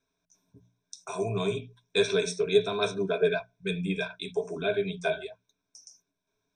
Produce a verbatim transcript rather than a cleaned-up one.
Aún hoy, es la historieta más duradera, vendida y popular en Italia.